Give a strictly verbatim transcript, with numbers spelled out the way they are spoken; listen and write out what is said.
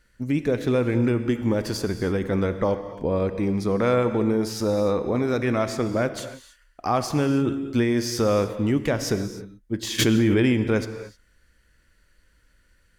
Week ஆக்சுவலாக ரெண்டு big matches இருக்குது. லைக் அந்த top டீம்ஸோட one is one is again Arsenal match. Arsenal place new கேசல், which will be very interesting.